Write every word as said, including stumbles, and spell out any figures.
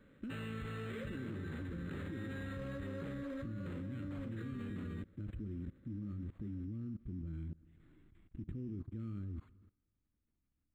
That's what he, he wanted to say. He learned from that. He told his guys,